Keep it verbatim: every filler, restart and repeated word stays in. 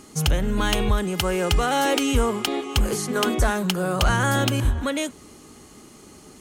Spend my money for your body, oh. Waste no time, girl, I be money.